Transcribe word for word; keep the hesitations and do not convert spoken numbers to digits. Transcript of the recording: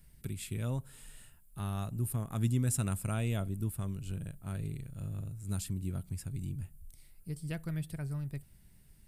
prišiel a dúfam, a vidíme sa na Fraji a dúfam, že aj s našimi divákmi sa vidíme. Ja ti ďakujem ešte raz veľmi pekne.